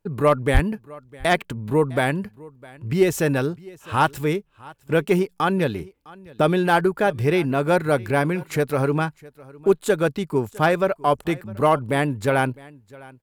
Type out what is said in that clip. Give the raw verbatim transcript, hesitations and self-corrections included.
broadband, act broadband, BSNL, Hathaway र केही अन्यले तमिलनाडुका धेरै नगर र ग्रामीण क्षेत्रहरूमा उच्च गतिको फाइबर अप्टिक ब्रोडब्यान्ड जडान